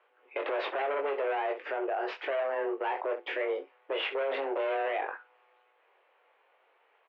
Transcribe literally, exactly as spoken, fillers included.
It was probably derived from the Australian blackwood tree, which grows in the area.